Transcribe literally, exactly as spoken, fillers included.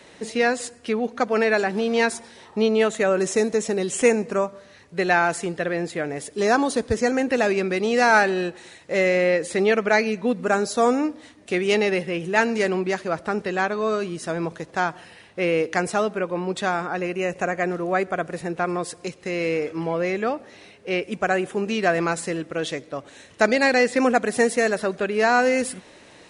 que busca poner a las niñas, niños y adolescentes en el centro de las intervenciones. Le damos especialmente la bienvenida al eh, señor Bragi Gudbrandsson, que viene desde Islandia en un viaje bastante largo y sabemos que está eh, cansado, pero con mucha alegría de estar acá en Uruguay para presentarnos este modelo eh, y para difundir además el proyecto. También agradecemos la presencia de las autoridades